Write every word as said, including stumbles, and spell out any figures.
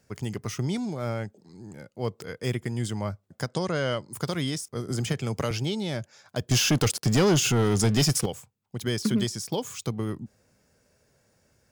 книга «Пошумим» от Эрика Ньюзема, которая, в которой есть замечательное упражнение «Опиши то, что ты делаешь, за десять слов». У тебя есть всего десять слов, чтобы